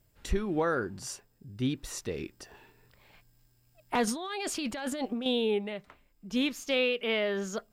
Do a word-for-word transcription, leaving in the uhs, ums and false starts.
Two words, deep state. As long as he doesn't mean deep state is